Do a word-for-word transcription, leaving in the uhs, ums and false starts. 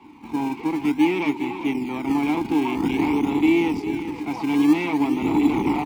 con Jorge Piedra, que es quien lo armó el auto y, y Rodríguez hace un año y medio cuando lo vino